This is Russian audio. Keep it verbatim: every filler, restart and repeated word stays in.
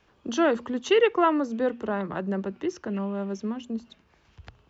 джой включи рекламу сберпрайм одна подписка новая возможность